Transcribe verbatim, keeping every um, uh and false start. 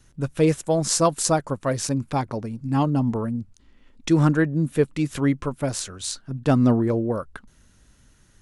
The faithful, self-sacrificing faculty, now numbering two hundred fifty-three professors, have done the real work.